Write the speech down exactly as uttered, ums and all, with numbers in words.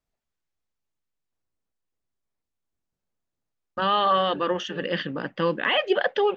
اه اه، برش في الاخر بقى التوابل عادي، بقى التوابل